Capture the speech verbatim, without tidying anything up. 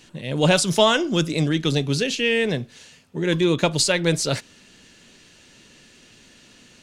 And we'll have some fun with the Enrico's Inquisition, and we're going to do a couple segments. Uh,